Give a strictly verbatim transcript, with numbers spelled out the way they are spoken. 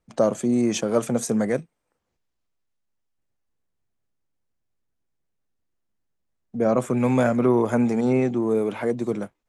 تعرفيه شغال في نفس المجال؟ بيعرفوا ان هم يعملوا هاند ميد والحاجات دي كلها.